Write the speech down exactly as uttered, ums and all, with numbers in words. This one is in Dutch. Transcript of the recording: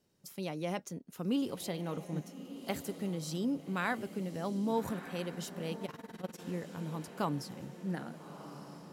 Van ja, je hebt een familieopstelling nodig om het echt te kunnen zien. Maar we kunnen wel mogelijkheden bespreken ja, wat hier aan de hand kan zijn. Nou,